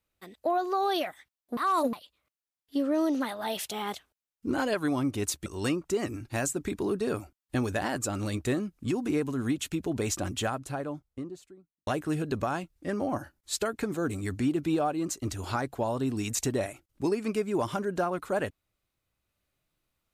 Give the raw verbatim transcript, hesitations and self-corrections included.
or a lawyer. Wow. You ruined my life, Dad. Not everyone gets... LinkedIn has the people who do. And with ads on LinkedIn, you'll be able to reach people based on job title, industry, likelihood to buy, and more. Start converting your B two B audience into high-quality leads today. We'll even give you a one hundred dollars credit.